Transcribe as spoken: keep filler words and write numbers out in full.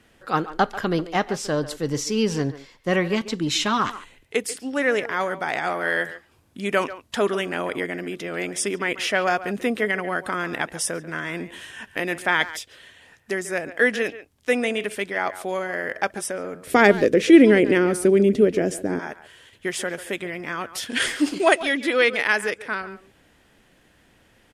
on upcoming episodes for the season that are yet to be shot. It's literally hour by hour. You don't totally know what you're going to be doing, so you might show up and think you're going to work on episode nine. And in fact, there's an urgent thing they need to figure out for episode five that they're shooting right now, so we need to address that. You're sort of figuring out what you're doing as it comes.